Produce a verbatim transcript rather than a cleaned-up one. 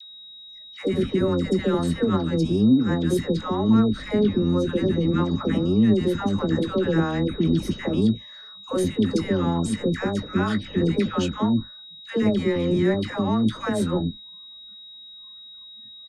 Les défilés ont été lancés vendredi, vingt-deux septembre, près du mausolée de l'imam Khomeini, le défunt fondateur de la République islamique, au sud de Téhéran. Cette date marque le déclenchement de la guerre il y a quarante-trois ans.